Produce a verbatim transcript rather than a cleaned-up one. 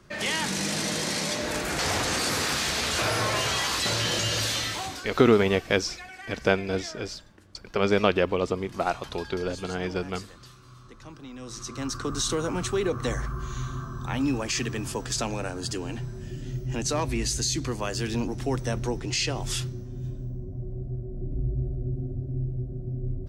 A körülményekhez érten ez, ez szerintem azért nagyjából az, amit várható tőle ebben a helyzetben. I knew I should have been focused on what I was doing, and it's obvious the supervisor didn't report that broken shelf.